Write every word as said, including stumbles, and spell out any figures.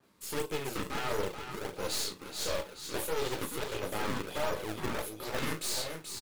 flipping the barrel with this. So before you hit flipping the barrel, you have clamps